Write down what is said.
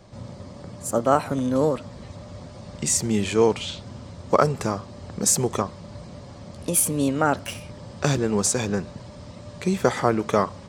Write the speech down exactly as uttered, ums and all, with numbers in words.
صباح النور. اسمي جورج، وأنت ما اسمك؟ اسمي مارك. أهلا وسهلا، كيف حالك؟